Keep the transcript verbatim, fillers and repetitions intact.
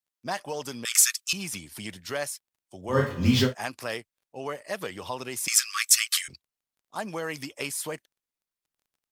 Mack Weldon makes it easy for you to dress for work, leisure, and play, or wherever your holiday season might take you. I'm wearing the Ace sweat